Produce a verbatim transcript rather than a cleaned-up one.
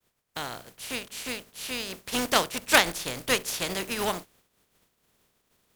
呃去去去拼斗去赚钱，对钱的欲望。